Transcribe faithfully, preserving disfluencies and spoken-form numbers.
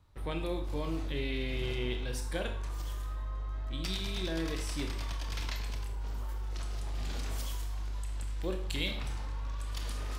Jugando con eh, la Scar y la B siete. Porque